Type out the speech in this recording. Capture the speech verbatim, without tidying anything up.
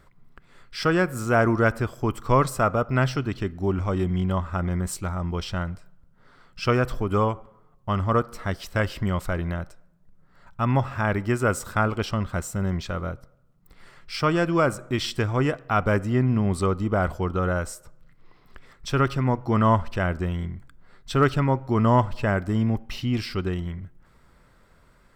شاید ضرورت خودکار سبب نشده که گلهای مینا همه مثل هم باشند. شاید خدا آنها را تک تک می آفریند، اما هرگز از خلقشان خسته نمی شود. شاید او از اشتهای ابدی نوزادی برخوردار است. چرا که ما گناه کرده ایم، چرا که ما گناه کرده ایم و پیر شده ایم.